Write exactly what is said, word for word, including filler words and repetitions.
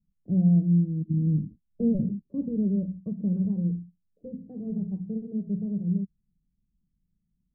Ehm, e capire che, ok, magari questa cosa fa per me, questa cosa non